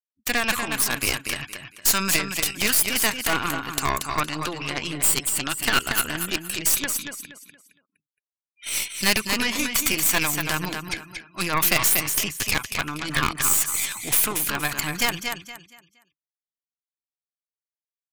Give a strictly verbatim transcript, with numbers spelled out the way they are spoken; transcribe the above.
Ett relationsarbete som Rut just i detta andetag har den dåliga insikten att kalla för en lycklig slump. När du kommer hit till Salong d'Amour och jag fäster slipkappan om din hals och frågar vad jag kan hjälpa,